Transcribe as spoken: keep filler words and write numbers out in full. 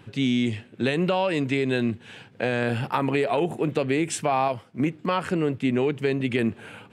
Die Länder, in denen äh, Amri auch unterwegs war, mitmachen und die notwendigen